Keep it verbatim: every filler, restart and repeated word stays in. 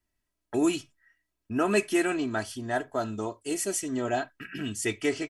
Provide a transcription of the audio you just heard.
Uy, no me quiero ni imaginar cuando esa señora se queje